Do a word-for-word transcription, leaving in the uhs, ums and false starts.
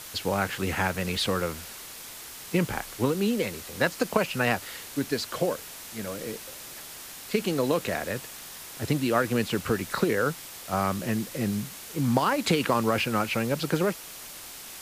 this will actually have any sort of impact. Will it mean anything? That's the question I have with this court. You know, it, taking a look at it, I think the arguments are pretty clear. Um, and, and my take on Russia not showing up is because Russia